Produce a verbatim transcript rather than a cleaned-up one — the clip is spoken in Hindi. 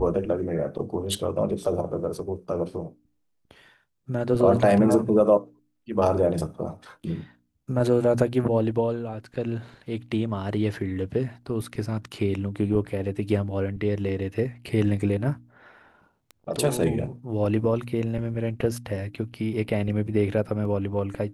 बहुत तक लगने गया तो कोशिश करता हूँ जितना घर पे कर सकूँ उतना कर सकूँ। मैं तो और सोच रहा टाइमिंग से था तो ज़्यादा कि बाहर जा नहीं सकता। हम्म। मैं सोच रहा था कि वॉलीबॉल आजकल एक टीम आ रही है फील्ड पे, तो उसके साथ खेल लूँ, क्योंकि वो कह रहे थे कि हम वॉलंटियर ले रहे थे खेलने के लिए ना। तो अच्छा, सही है। वॉलीबॉल खेलने में मेरा इंटरेस्ट है, क्योंकि एक एनीमे भी देख रहा था मैं वॉलीबॉल का।